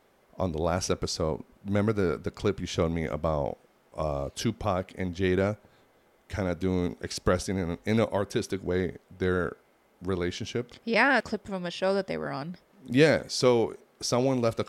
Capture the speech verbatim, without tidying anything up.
on the last episode, remember the, the clip you showed me about uh, Tupac and Jada kind of doing, expressing in, in an artistic way their relationship? Yeah, a clip from a show that they were on. Yeah, so someone left a